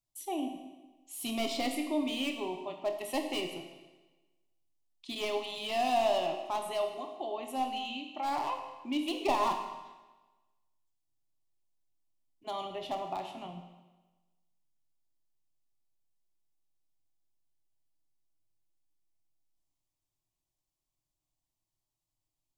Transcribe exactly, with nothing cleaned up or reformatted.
Sim. Se mexesse comigo, pode, pode ter certeza que eu ia fazer alguma coisa ali pra me vingar. Não, não deixava baixo, não.